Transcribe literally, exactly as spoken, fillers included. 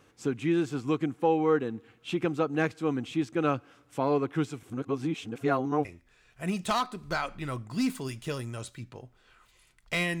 So Jesus is looking forward, and she comes up next to him, and she's going to follow the crucifixion. And he talked about, you know, gleefully killing those people. And